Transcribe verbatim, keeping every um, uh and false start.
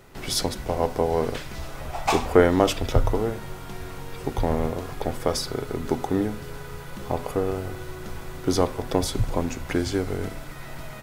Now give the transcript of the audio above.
Puissance par rapport euh, au premier match contre la Corée. Il faut qu'on qu'on fasse euh, beaucoup mieux. Après, le plus important, c'est de prendre du plaisir. Et